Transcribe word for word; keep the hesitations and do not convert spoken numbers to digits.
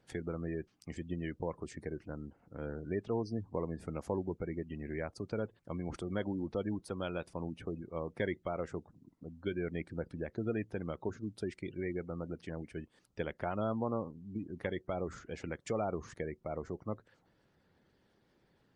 Férbele megyét és egy gyönyörű parkot sikerült létrehozni, valamint fönn a faluba pedig egy gyönyörű játszóteret, ami most az megújult Ady utca mellett van, úgyhogy a kerékpárosok gödör nélkül meg tudják közelíteni, mert a Kossuth utca is régebben meg lett csinálni, úgyhogy tényleg Kánaán van a kerékpáros, esetleg családos kerékpárosoknak.